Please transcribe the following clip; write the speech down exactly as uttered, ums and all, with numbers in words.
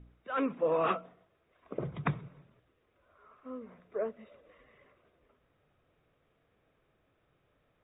done for. Oh, brothers.